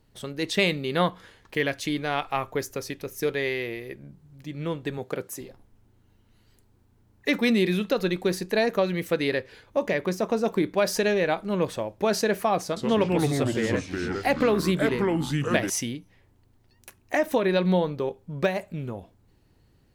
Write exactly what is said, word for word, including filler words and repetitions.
sono decenni, no? Che la Cina ha questa situazione di non democrazia. E quindi il risultato di queste tre cose mi fa dire: ok, questa cosa qui può essere vera? Non lo so. Può essere falsa? So, non lo non posso lo sapere. sapere. È plausibile? È plausibile. Beh, sì. È fuori dal mondo? Beh, no.